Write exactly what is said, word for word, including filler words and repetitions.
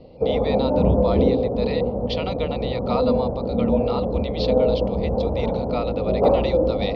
ನೀವೇನಾದರೂ ಪಾಳಿಯಲ್ಲಿದ್ದರೆ ಕ್ಷಣಗಣನೆಯ ಕಾಲಮಾಪಕಗಳು ನಾಲ್ಕು ನಿಮಿಷಗಳಷ್ಟು ಹೆಚ್ಚು ದೀರ್ಘಕಾಲದವರೆಗೆ ನಡೆಯುತ್ತವೆ.